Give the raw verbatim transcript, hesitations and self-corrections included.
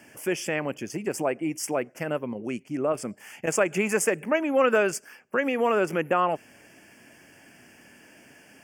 fish sandwiches. He just like eats like ten of them a week. He loves them. And it's like Jesus said, bring me one of those, bring me one of those McDonald's